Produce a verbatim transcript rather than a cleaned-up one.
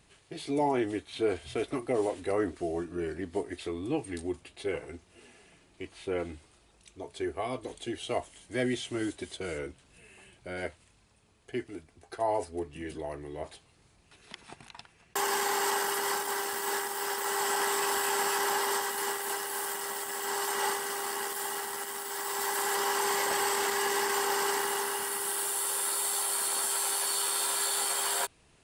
This lime, it's uh, so it's not got a lot going for it really, but it's a lovely wood to turn. It's um, not too hard, not too soft, very smooth to turn. Uh, people that carve wood use lime a lot.